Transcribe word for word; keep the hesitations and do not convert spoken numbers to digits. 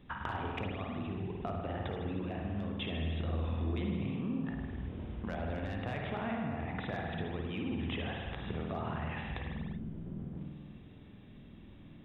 I can offer you a battle you have no chance of winning. Rather an anticlimax after what you've just survived.